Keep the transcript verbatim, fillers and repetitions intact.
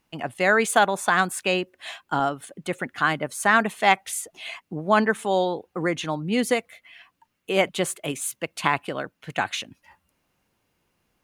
A very subtle soundscape of different kind of sound effects, wonderful original music. It just a spectacular production.